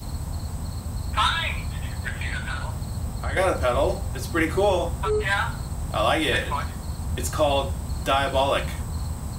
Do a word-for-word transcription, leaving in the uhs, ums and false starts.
Fine. If you got a pedal. I got a pedal. It's pretty cool. Yeah. I like it. It's called Diabolic.